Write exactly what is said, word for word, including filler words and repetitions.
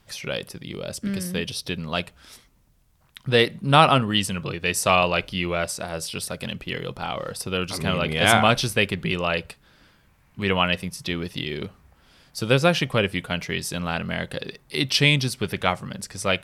extradite to the U S because mm. they just didn't like they not unreasonably they saw like U S as just like an imperial power, so they were just kind of like yeah. as much as they could be like, we don't want anything to do with you. So there's actually quite a few countries in Latin America. It changes with the governments because like